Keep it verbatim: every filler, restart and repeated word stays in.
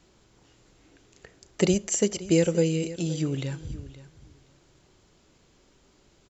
тридцать первое июля